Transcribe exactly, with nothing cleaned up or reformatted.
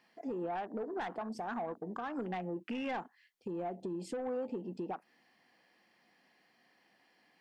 Thì đúng là trong xã hội cũng có người này người kia. Thì chị xui thì chị gặp